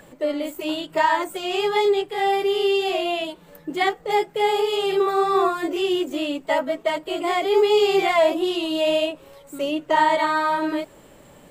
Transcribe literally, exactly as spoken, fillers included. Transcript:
तुलसी का सेवन करिए, जब तक कहे मोदी जी तब तक घर में रहिए। सीताराम